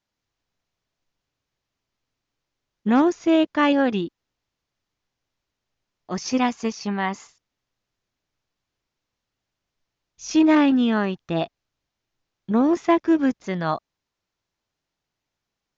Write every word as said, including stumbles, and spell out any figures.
農政課よりお知らせします。市内において農作物の